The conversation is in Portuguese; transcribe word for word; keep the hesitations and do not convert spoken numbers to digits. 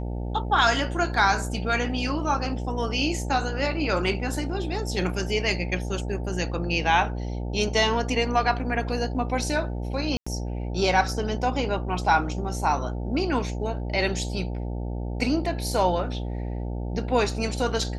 Opa, olha, por acaso, tipo, eu era miúda, alguém me falou disso, estás a ver? E eu nem pensei duas vezes, eu não fazia ideia do que é que as pessoas podiam fazer com a minha idade, e então atirei-me logo à primeira coisa que me apareceu, foi isso. E era absolutamente horrível, porque nós estávamos numa sala minúscula, éramos tipo trinta pessoas, depois tínhamos todas que